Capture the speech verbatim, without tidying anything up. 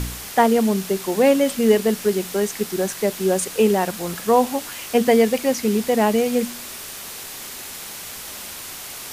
Talia Monteco Vélez, líder del proyecto de escrituras creativas El Árbol Rojo, el taller de creación literaria y el